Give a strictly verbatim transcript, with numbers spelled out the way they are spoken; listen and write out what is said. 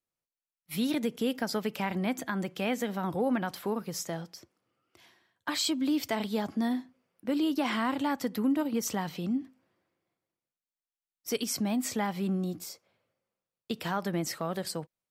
Vierde keek alsof ik haar net aan de keizer van Rome had voorgesteld. Alsjeblieft, Ariadne, wil je je haar laten doen door je slavin? Ze is mijn slavin niet. Ik haalde mijn schouders op.